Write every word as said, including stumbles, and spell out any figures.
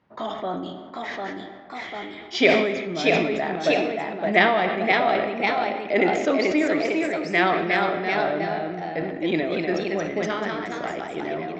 Cough on me, cough on me, cough on me. She always reminds me of that, but, but now I think now I think now I think and it's so and serious. It's so serious. Now now now, now um, and, you know, at this point in time, it's like, you know.